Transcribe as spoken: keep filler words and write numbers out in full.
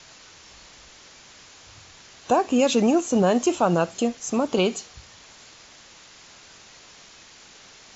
Так я женился на антифанатке смотреть